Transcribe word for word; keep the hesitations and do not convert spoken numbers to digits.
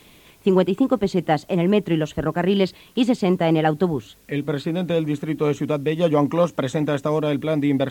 cincuenta y cinco pesetas en el metro y los ferrocarriles y sesenta en el autobús. El presidente del distrito de Ciutat Vella, Joan Clos, presenta a esta hora el plan de inversión